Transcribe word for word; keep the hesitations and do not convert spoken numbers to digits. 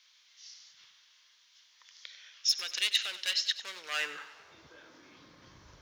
смотреть фантастику онлайн